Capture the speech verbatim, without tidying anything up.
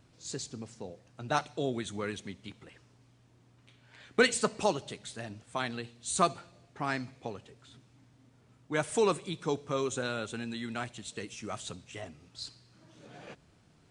system of thought, and that always worries me deeply. But it's the politics then, finally, subprime politics. We are full of eco-posers, and in the United States you have some gems.